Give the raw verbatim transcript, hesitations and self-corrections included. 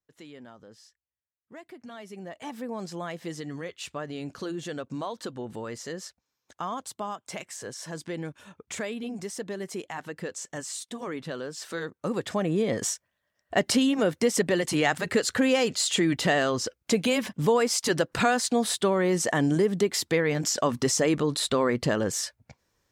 empathy in others. Recognizing that everyone's life is enriched by the inclusion of multiple voices, ArtSpark Texas has been training disability advocates as storytellers for over twenty years. A team of disability advocates creates True Tales to give voice to the personal stories and lived experience of disabled storytellers.